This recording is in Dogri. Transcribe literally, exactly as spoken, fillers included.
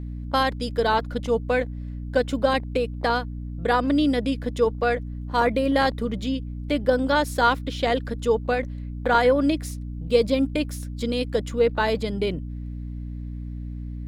भारती करात खचोपड़, कछुगा टेक्टा, ब्राह्मणी नदी खचोपड़, हार्डेला थुरजी ते गंगा साफ्ट शैल्ल खचोपड़, ट्रायोनिक्स गैंजेटिकस जनेह् कछुए पाए जंदे न।